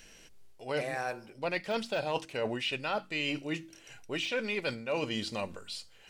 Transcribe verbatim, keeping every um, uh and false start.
When, and when it comes to healthcare, we should not be we we shouldn't even know these numbers